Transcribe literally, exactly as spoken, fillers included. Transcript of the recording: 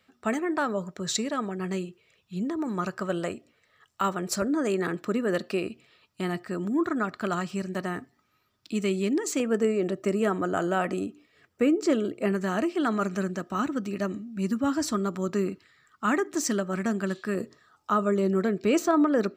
பன்னிரெண்டாம் வகுப்பு ஸ்ரீராமண்ணனை இன்னமும் மறக்கவில்லை. அவன் சொன்னதை நான் புரிவதற்கே எனக்கு மூன்று நாட்கள் ஆகியிருந்தன. இதை என்ன செய்வது என்று தெரியாமல் அல்லாடி பெஞ்சில் எனது அருகில் அமர்ந்திருந்த பார்வதியிடம் மெதுவாக சொன்னபோது அடுத்த சில வருடங்களுக்கு அவள் என்னுடன் பேசாமல் இருப்பாள்